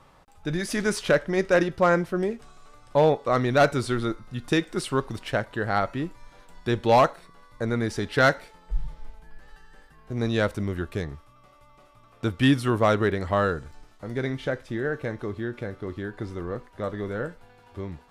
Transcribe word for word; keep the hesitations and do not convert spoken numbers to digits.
Did you see this checkmate that he planned for me? Oh, I mean, that deserves it. You take this rook with check, you're happy. They block, and then they say check. And then you have to move your king. The beads were vibrating hard. I'm getting checked here. I can't go here, can't go here because of the rook. Gotta go there. Boom.